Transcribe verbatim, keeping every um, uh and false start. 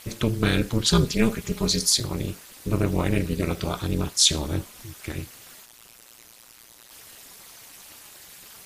il tuo bel pulsantino che ti posizioni dove vuoi nel video la tua animazione, ok?